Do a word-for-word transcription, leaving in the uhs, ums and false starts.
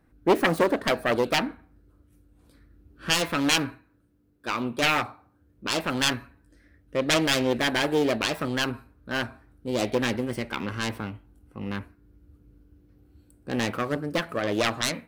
Viết phân số thích hợp vào chỗ chấm. hai phần năm cộng cho bảy phần năm. Thì bên này người ta đã ghi là bảy phần năm. À, như vậy chỗ này chúng ta sẽ cộng là hai phần phần năm. Cái này có cái tính chất gọi là giao khoán.